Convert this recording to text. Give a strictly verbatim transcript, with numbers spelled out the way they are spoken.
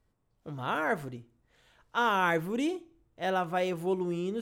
Uma árvore. A árvore, ela vai evoluindo